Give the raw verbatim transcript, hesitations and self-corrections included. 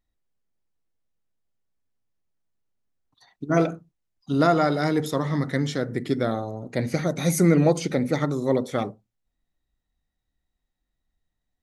لا لا لا لا، الاهلي بصراحه ما كانش قد كده. كان في حاجه تحس ان الماتش كان فيه حاجه غلط فعلا.